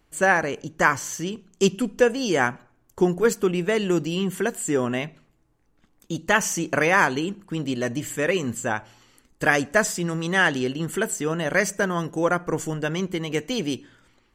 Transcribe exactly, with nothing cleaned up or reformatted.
alzare i tassi e tuttavia con questo livello di inflazione i tassi reali, quindi la differenza tra i tassi nominali e l'inflazione, restano ancora profondamente negativi.